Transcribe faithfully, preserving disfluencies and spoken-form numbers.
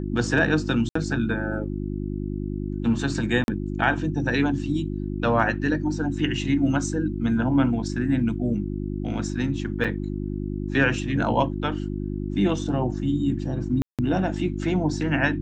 بس لا يا اسطى، المسلسل المسلسل جامد. عارف انت تقريبا في، لو اعد لك مثلا في عشرين ممثل من اللي هم الممثلين النجوم وممثلين شباك، في عشرين او اكتر، في يسرا وفي مش عارف مين، لا لا، في في ممثلين عادي